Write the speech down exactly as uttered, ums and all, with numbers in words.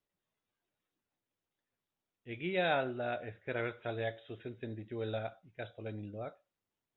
Egia al da ezker abertzaleak zuzentzen dituela ikastolen ildoak?